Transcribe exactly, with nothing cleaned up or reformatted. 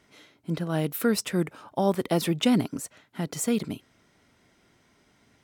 until I had first heard all that Ezra Jennings had to say to me.